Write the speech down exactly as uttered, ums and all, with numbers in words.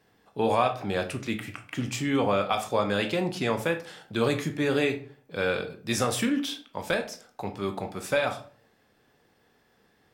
au rap, mais à toutes les cultures afro-américaines, qui est en fait de récupérer euh, des insultes, en fait, qu'on peut, qu'on peut faire